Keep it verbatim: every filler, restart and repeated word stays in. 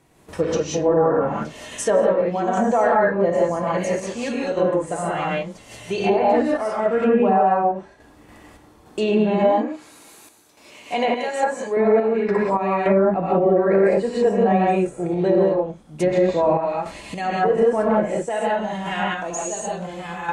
put your border on. So we want to start with this one. It's a cute little design. The edges are pretty well even. And it doesn't really require a border. It's just a nice little dishcloth. Now this one is seven and a half by seven and a half.